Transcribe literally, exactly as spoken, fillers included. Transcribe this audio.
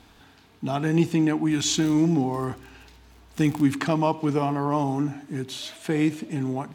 Not anything that we assume or think we've come up with on our own. It's faith in what